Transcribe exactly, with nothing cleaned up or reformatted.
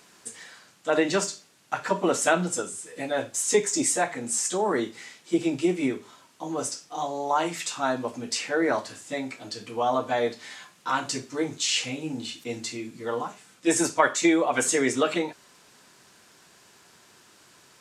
that in just a couple of sentences, in a sixty second story, he can give you almost a lifetime of material to think and to dwell about and to bring change into your life. This is part two of a series looking